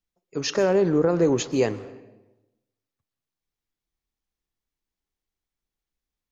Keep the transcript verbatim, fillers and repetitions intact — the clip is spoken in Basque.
Euskararen lurralde guztian.